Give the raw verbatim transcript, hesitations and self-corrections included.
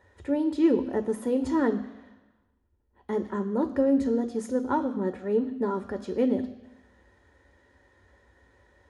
dreamed you at the same time. And I'm not going to let you slip out of my dream now I've got you in it.